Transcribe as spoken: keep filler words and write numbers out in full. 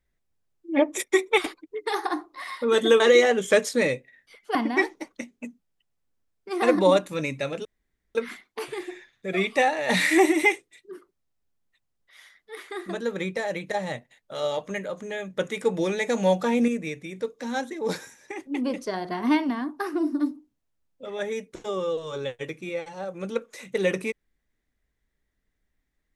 मतलब अरे यार सच में। है ना। अरे बहुत फनी था मतलब। रीटा। मतलब रीटा रीटा है, अ, अपने अपने पति को बोलने का मौका ही नहीं देती तो कहाँ से वो। बेचारा है ना। वही तो लड़की है मतलब, ये लड़की